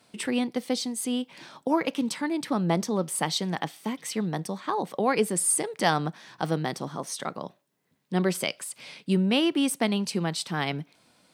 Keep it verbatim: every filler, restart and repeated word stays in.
nutrient deficiency, or it can turn into a mental obsession that affects your mental health or is a symptom of a mental health struggle. Number six, you may be spending too much time